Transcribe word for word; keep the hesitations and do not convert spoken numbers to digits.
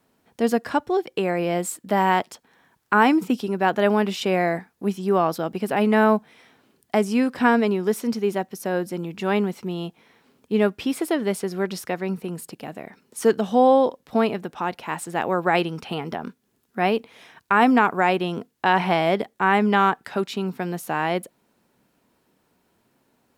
there's a couple of areas that I'm thinking about that I wanted to share with you all as well, because I know as you come and you listen to these episodes and you join with me, you know, pieces of this is we're discovering things together. So the whole point of the podcast is that we're writing tandem, right? I'm not writing ahead. I'm not coaching from the sides.